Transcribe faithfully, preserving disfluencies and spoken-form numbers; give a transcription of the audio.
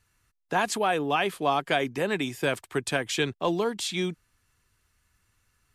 That's why LifeLock Identity Theft Protection alerts you